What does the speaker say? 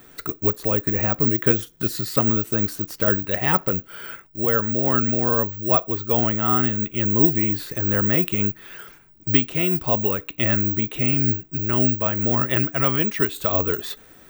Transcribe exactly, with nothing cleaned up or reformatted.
what's likely to happen, because this is some of the things that started to happen, where more and more of what was going on in, in movies and their making became public and became known by more and, and of interest to others.